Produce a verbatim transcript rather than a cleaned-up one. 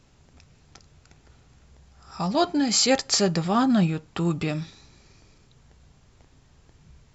холодное сердце два на ютубе